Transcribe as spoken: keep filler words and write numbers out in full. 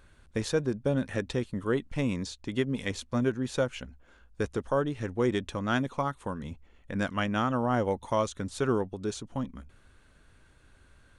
They said that Bennett had taken great pains to give me a splendid reception, that the party had waited till nine o'clock for me, and that my non-arrival caused considerable disappointment.